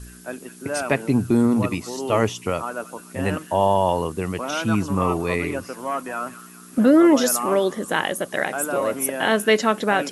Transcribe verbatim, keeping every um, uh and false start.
expecting Boone to be starstruck and in all of their machismo ways. Boone just rolled his eyes at their exploits as they talked about